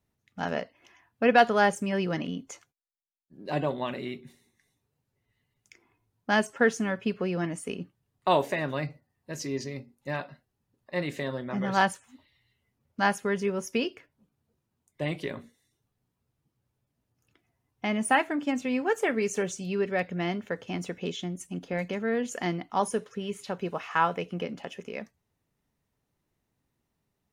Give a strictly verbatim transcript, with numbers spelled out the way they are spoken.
Love it. What about the last meal you want to eat? I don't want to eat. Last person or people you want to see? Oh, family. That's easy. Yeah. Any family members. And the last, last words you will speak? Thank you. And aside from Cancer U, what's a resource you would recommend for cancer patients and caregivers? And also, please tell people how they can get in touch with you.